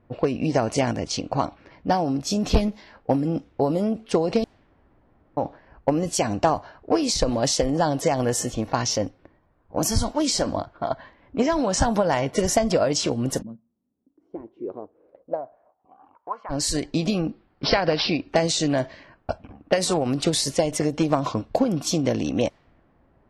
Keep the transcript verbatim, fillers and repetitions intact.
会遇到这样的情况。那我们今天我们我们昨天哦，我们讲到为什么神让这样的事情发生，我是说为什么哈？你让我上不来，这个三九二七我们怎么下去哈？那我想是一定下得去，但是呢，呃、但是我们就是在这个地方很困境的里面。